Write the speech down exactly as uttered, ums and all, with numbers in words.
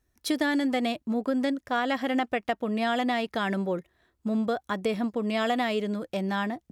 അച്യുതാനന്ദനെ മുകുന്ദൻ കാലഹരണപ്പെട്ട പുണ്യാളനായി കാണുമ്പോൾ മുമ്പ് അദ്ദേഹം പുണ്യാളനായിരുന്നു എന്നാണ്